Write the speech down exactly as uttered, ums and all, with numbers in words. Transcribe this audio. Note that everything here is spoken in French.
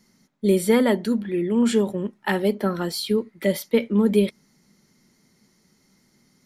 Les ailes à double longeron avaient un ratio d'aspect modéré.